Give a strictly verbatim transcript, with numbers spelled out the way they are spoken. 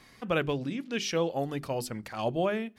but I believe the show only calls him Cowboy.